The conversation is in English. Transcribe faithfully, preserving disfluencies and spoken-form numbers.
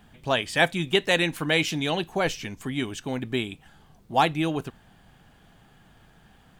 place. After you get that information, the only question for you is going to be, why deal with the